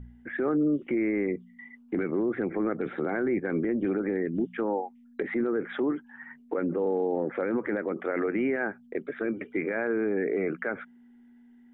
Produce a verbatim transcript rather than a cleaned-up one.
que, que me produce en forma personal y también yo creo que de muchos vecinos del sur, cuando sabemos que la Contraloría empezó a investigar el caso